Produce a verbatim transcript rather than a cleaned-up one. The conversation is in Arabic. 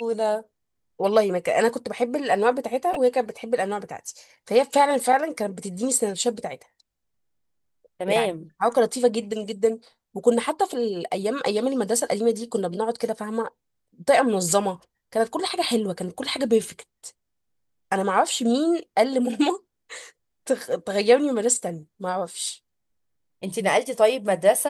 ولا والله ما كان، انا كنت بحب الانواع بتاعتها وهي كانت بتحب الانواع بتاعتي، فهي فعلا فعلا كانت بتديني السندوتشات بتاعتها. يعني تمام. حاجه لطيفه جدا جدا. وكنا حتى في الايام ايام المدرسه القديمه دي كنا بنقعد كده فاهمه، بطريقه منظمه. كانت كل حاجه حلوه، كانت كل حاجه بيرفكت. انا ما اعرفش مين قال لماما تغ- تغيرني مدرسه تانية، ما اعرفش. انت نقلتي طيب مدرسة